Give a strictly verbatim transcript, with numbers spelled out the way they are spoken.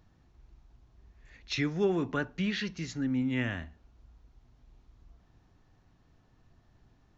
Чего вы подпишитесь на меня?